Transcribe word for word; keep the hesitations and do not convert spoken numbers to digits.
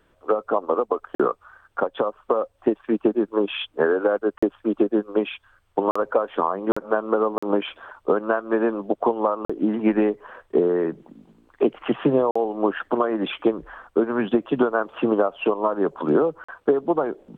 rakamlara bakıyor. Kaç hasta tespit edilmiş, nerelerde tespit edilmiş, bunlara karşı hangi önlemler alınmış, önlemlerin bu konularla ilgili e, etkisi ne olmuş, buna ilişkin önümüzdeki dönem simülasyonlar yapılıyor ve buna